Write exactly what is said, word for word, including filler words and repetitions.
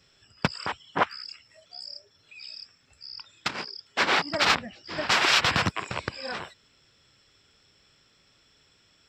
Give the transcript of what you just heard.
इधर इधर